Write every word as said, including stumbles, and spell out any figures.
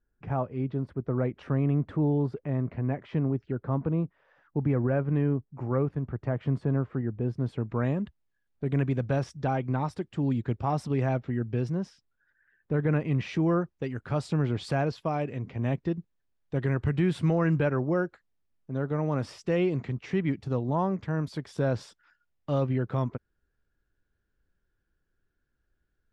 how agents with the right training tools and connection with your company will be a revenue growth and protection center for your business or brand. They're going to be the best diagnostic tool you could possibly have for your business. They're going to ensure that your customers are satisfied and connected. They're going to produce more and better work, and they're going to want to stay and contribute to the long-term success of your company.